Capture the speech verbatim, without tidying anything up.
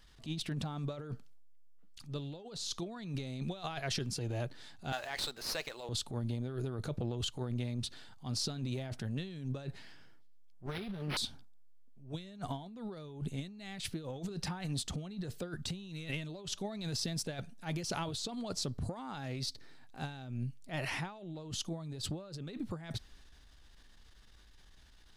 Eastern Time butter. The lowest scoring game, well, I, I shouldn't say that. Uh, actually, the second lowest scoring game. There were, there were a couple low scoring games on Sunday afternoon, but Ravens win on the road in Nashville over the Titans twenty to thirteen, and low scoring in the sense that I guess I was somewhat surprised um, at how low scoring this was, and maybe perhaps